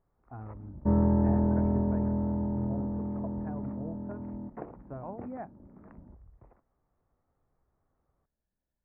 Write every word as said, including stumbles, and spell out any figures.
um, air pressure-based mortar, cocktail mortar. So, oh yeah.